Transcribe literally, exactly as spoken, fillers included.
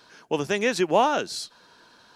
Well, the thing is, it was.